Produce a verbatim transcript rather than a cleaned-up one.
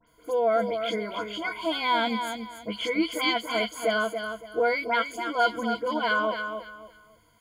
Four, make sure you're washing your hands. Make sure you sanitize yourself. Wear your mask and glove when you go out.